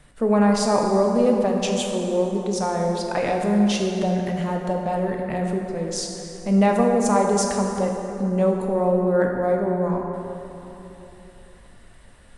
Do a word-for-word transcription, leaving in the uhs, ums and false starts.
For when I sought worldly adventures for worldly desires, I ever achieved them and had the better in every place. And never was I discomfited in no quarrel, were it right or wrong.